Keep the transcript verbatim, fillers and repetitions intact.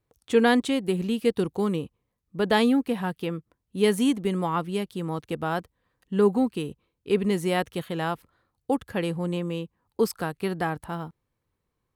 چنانچہ دہلی کے ترکوں نے بدایوں کے حاکم یزید بن معاویہ کی موت کے بعد لوگوں کے ابن زیاد کے خلاف اٹھ کھڑے ہونے میں اس کا کردار تھا ۔